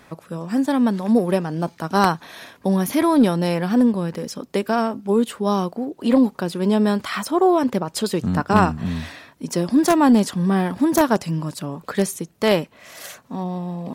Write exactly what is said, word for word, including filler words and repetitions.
고요. 한 사람만 너무 오래 만났다가 뭔가 새로운 연애를 하는 거에 대해서 내가 뭘 좋아하고 이런 것까지 왜냐면 다 서로한테 맞춰져 있다가 음, 음, 음. 이제 혼자만의 정말 혼자가 된 거죠. 그랬을 때 어,